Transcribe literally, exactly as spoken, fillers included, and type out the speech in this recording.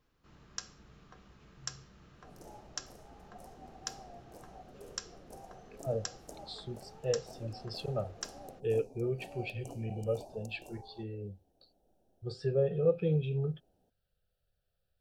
Cara, Suits é sensacional. Eu, eu, tipo, te recomendo bastante porque você vai. Eu aprendi muito